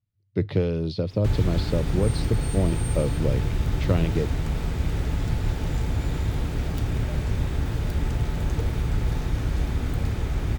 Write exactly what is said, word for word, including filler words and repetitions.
because I've thought to myself, what's the point of like trying to get